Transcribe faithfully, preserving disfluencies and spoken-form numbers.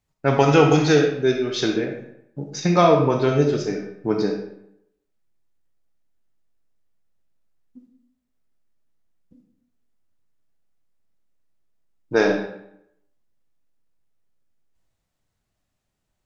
네, 먼저 문제 내주실래요? 생각 먼저 해주세요. 문제. 네.